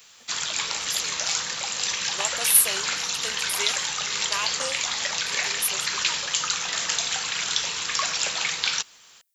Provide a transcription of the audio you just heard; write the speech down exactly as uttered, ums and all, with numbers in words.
Nota cem tem que ver nada de interessante comigo.